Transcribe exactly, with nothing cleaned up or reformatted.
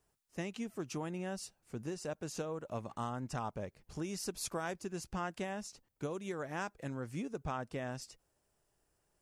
Thank you for joining us for this episode of On Topic. Please subscribe to this podcast, go to your app and review the podcast,